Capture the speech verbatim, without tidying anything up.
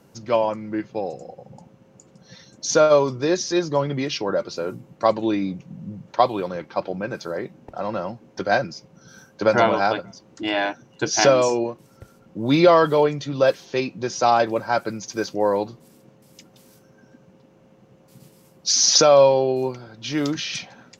gone before. So this is going to be a short episode. Probably probably only a couple minutes, right? I don't know. Depends. Depends probably. on what happens. Yeah, depends. So we are going to let fate decide what happens to this world. So, Juice,